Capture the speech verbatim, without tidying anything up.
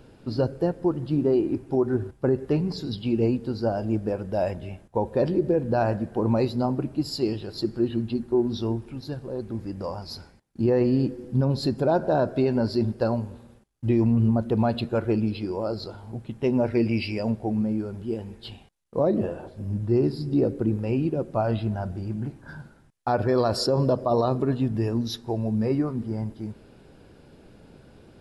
até por, direi- por pretensos direitos à liberdade. Qualquer liberdade, por mais nobre que seja, se prejudica os outros, ela é duvidosa. E aí não se trata apenas, então, de uma temática religiosa, o que tem a religião com o meio ambiente. Olha, desde a primeira página bíblica, a relação da palavra de Deus com o meio ambiente